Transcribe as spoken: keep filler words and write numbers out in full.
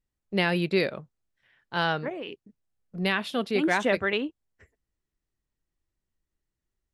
Now you do. Um, Great. National Geographic. Thanks, Jeopardy.